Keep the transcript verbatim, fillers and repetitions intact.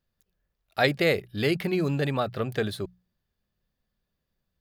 అయితే లేఖిని ఉందని మాత్రం తెలుసు.